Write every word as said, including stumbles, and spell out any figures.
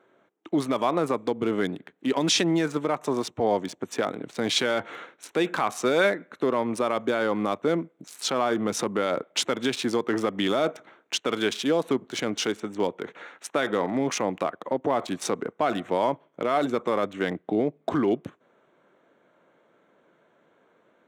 uznawane za dobry wynik. I on się nie zwraca zespołowi specjalnie. W sensie z tej kasy, którą zarabiają na tym, strzelajmy sobie czterdzieści złotych za bilet, czterdzieści osób, tysiąc sześćset złotych. Z tego muszą tak opłacić sobie paliwo, realizatora dźwięku, klub,